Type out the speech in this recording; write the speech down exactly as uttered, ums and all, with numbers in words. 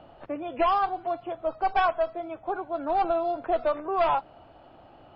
这你家伙不去个个把子，这你可是个弄了我看到路啊。